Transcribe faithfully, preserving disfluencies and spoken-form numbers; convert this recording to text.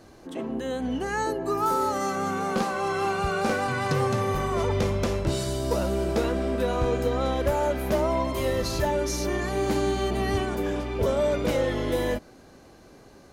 真的难过，缓缓飘落的枫叶像思念，我点燃。